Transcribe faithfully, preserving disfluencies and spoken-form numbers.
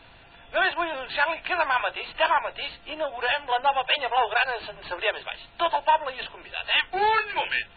Cada mà mateix, demà mateix, inaugurem la nova penya blaugrana de Sant Cebrià més baix. Tot el poble hi és convidat, eh? Un moment.